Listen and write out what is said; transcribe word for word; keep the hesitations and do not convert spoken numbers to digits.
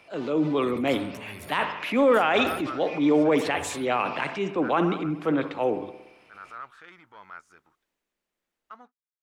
alone will remain. That pure I is what we always actually are. That is the one infinite whole.